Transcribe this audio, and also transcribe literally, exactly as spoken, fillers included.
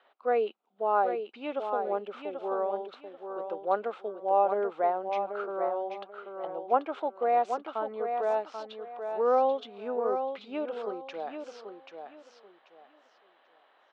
great, wide, great, beautiful, wide, wonderful beautiful, world, wonderful world, with the wonderful with water the wonderful round water you curled, curled, and the wonderful grass the wonderful upon, your grass upon your breast, world, you were beautifully dressed. Beautifully dressed.